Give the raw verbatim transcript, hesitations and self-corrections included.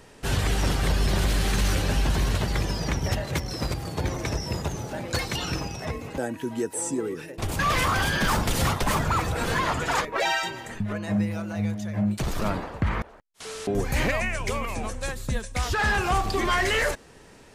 Time to get serious. Run that big up like a track meet. Run. Oh hell no! Say hello to my little